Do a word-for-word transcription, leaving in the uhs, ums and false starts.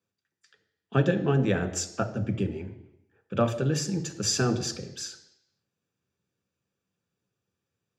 I don't mind the ads at the beginning, but after listening to the sound escapes,